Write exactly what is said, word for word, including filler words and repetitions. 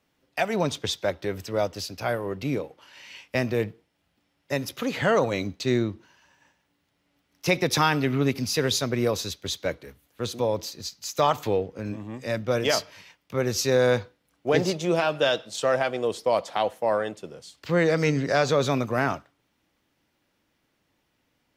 everyone's perspective throughout this entire ordeal. And, uh, and it's pretty harrowing to take the time to really consider somebody else's perspective. First of all, it's, it's thoughtful, and, mm-hmm. and but it's, yeah. but it's. Uh, when it's, did you have that? Start having those thoughts? How far into this? Pretty. I mean, as I was on the ground.